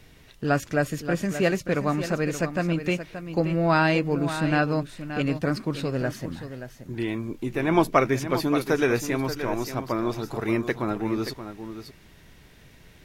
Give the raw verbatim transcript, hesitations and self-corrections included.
las clases presenciales, pero vamos a ver exactamente cómo ha evolucionado en el transcurso de la semana. Bien, y tenemos participación de usted, le decíamos que vamos a ponernos al corriente con algunos de sus...